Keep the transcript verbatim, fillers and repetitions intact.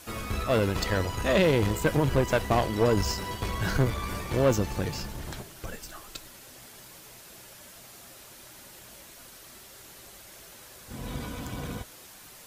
Oh, that'd been terrible. Hey, it's that one place I thought was was a place, but it's not.